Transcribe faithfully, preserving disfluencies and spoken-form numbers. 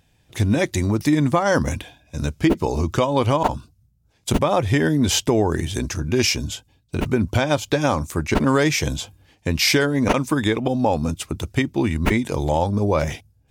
connecting with the environment and the people who call it home. It's about hearing the stories and traditions that have been passed down for generations and sharing unforgettable moments with the people you meet along the way.